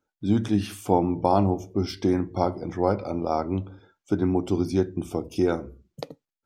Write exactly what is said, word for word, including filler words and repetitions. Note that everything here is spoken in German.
Südlich vom Bahnhof bestehen Park-and-Ride-Anlagen für den motorisierten Verkehr.